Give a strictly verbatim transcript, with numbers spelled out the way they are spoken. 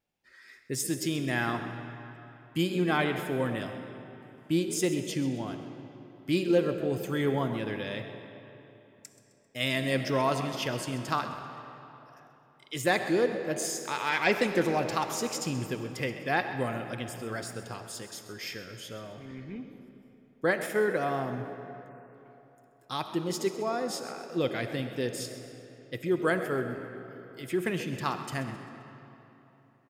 This is the team now. Beat United four nil. Beat City two one. Beat Liverpool three to one the other day. And they have draws against Chelsea and Tottenham. Is that good? That's. I, I think there's a lot of top six teams that would take that run against the rest of the top six for sure. So, mm-hmm. Brentford, um, optimistic-wise, uh, look, I think that if you're Brentford, if you're finishing top ten,